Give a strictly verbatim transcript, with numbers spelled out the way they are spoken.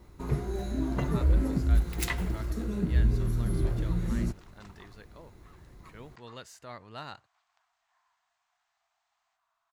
Yeah, so I've learned Switch online, and he was like, oh, cool, well let's start with that.